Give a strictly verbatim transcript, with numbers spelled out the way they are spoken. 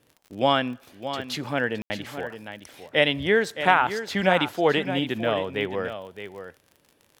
one to two hundred ninety-four. And in years past, two ninety-four didn't need to know they were